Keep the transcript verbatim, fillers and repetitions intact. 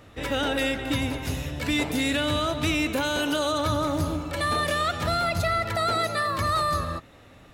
विधिर विधान